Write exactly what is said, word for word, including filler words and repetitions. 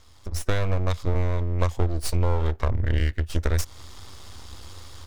постоянно нах- находятся новые там и какие-то растения.